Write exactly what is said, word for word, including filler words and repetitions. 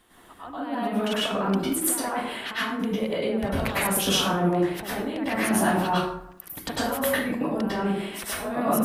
Online-Workshop am Dienstag haben wir in der Podcast-Beschreibung verlinkt. Da kannst du einfach draufklicken und dann freuen wir uns